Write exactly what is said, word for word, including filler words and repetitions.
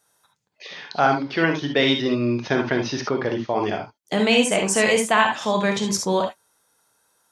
I'm currently based in San Francisco, California. Amazing. So is that Holberton School